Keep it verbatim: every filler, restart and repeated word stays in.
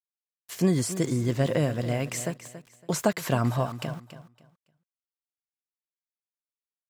fnyste Iver överlägset och stack fram hakan.